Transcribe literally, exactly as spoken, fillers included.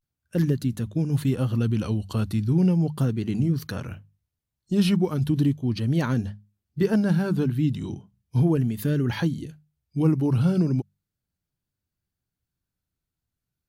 التي تكون في أغلب الأوقات دون مقابل يذكر. يجب أن تدركوا جميعا بأن هذا الفيديو هو المثال الحي والبرهان الم...